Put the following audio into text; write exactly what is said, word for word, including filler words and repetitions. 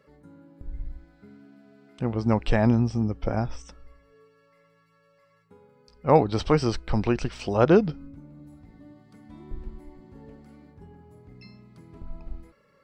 There was no cannons in the past. Oh, this place is completely flooded?